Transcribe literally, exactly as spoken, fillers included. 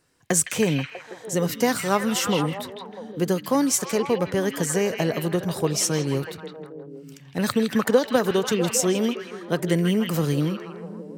אז כן, זה מפתח רב משמעות, ודרכו נסתכל פה בפרק הזה על עבודות מחול ישראליות. אנחנו מתמקדות בעבודות של יוצרים, רקדנים, גברים,